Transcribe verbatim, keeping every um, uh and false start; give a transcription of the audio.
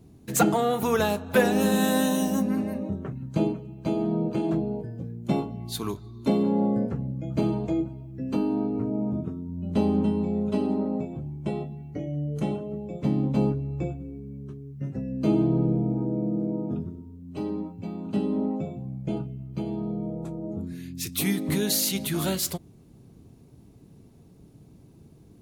Ça en vaut la peine. Solo. Sais-tu que si tu restes en